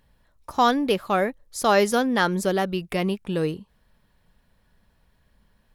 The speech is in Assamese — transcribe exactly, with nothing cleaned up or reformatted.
খন দেশৰ ছয়জন নামজ্বলা বিজ্ঞানীক লৈ